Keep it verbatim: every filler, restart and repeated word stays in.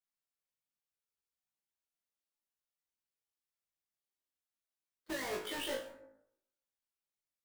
对，就是